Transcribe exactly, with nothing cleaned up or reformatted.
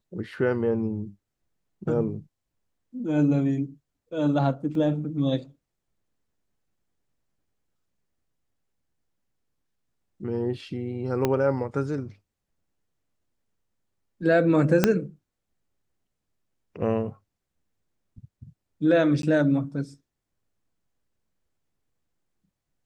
مش فاهم يعني. يلا. يلا بينا. يلا حطيت لاعب في دماغي. ماشي، هل هو لاعب معتزل؟ لاعب معتزل؟ اه. لا، مش لاعب معتزل.